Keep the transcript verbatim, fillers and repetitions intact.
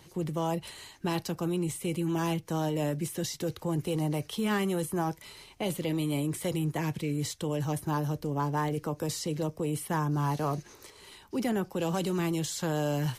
udvar, már csak a minisztérium által biztosított konténerek hiányoznak. Ez reményeink szerint áprilistól használhatóvá válik a község lakói számára. Ugyanakkor a hagyományos